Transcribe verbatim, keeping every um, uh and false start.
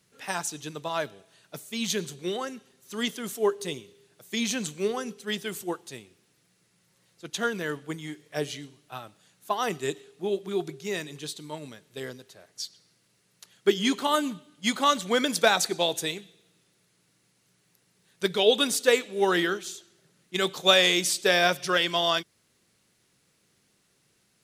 passage in the Bible. Ephesians one, three through fourteen. Ephesians one, three through fourteen. So turn there when you, as you um, find it. We'll, we will begin in just a moment there in the text. But UConn, UConn's women's basketball team, the Golden State Warriors, you know, Clay, Steph, Draymond,